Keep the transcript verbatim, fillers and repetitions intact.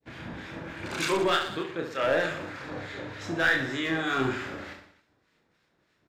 Boa, sou pessoal, é cidadezinha